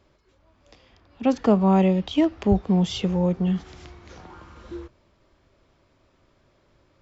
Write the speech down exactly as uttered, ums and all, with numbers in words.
разговаривать я пукнул сегодня